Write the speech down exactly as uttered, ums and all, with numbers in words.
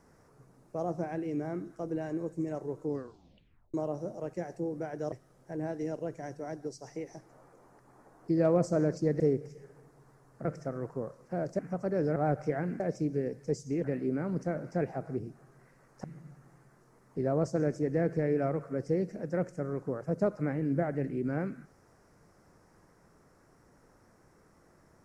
فرفع الإمام قبل أن أكمل الركوع ثم ركعت بعد ركعة، هل هذه الركعة تعد صحيحة؟ إذا وصلت يديك ركعة الركوع فقد أدرك راكعا، تأتي بالتسبيح للإمام وتلحق به. إذا وصلت يداك إلى ركبتيك أدركت الركوع فتطمئن بعد الإمام